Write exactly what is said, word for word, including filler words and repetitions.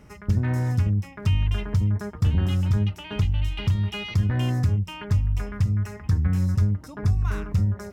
Sukuma.